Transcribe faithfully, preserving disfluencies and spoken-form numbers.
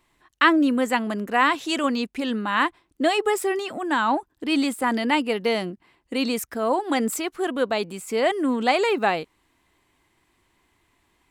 आंनि मोजां मोनग्रा हिर'नि फिल्मआ नै बोसोरनि उनाव रिलिज जानो नागिरदों। रिलिजखौ मोनसे फोर्बो बायदिसो नुलाय लायबाय।